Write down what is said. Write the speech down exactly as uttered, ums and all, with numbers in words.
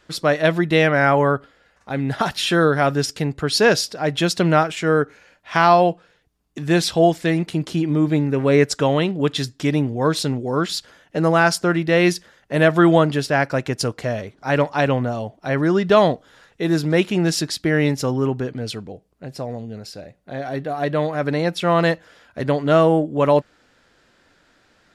by every damn hour. I'm not sure how this can persist. I just am not sure how this whole thing can keep moving the way it's going, which is getting worse and worse in the last thirty days, and everyone just act like it's okay. I don't I don't know. I really don't. It is making this experience a little bit miserable. That's all I'm going to say. I, I, I don't have an answer on it. I don't know what all...